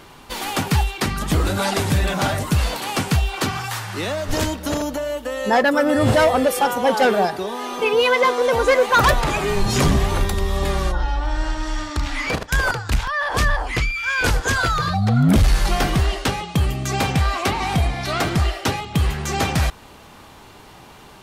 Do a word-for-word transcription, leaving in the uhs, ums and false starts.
Madam अभी रुक जाओ, अंदर साफ सफाई चल रहा है। फिर ये मतलब तुमने मुझे रुकावट?